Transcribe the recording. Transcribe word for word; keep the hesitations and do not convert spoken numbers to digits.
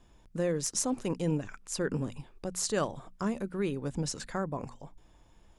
There's something in that, certainly, but still, I agree with Missus Carbuncle.